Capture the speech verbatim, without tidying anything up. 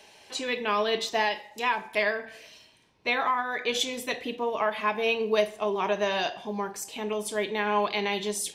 To acknowledge that, yeah, there, there are issues that people are having with a lot of the Hallmarks candles right now, and I just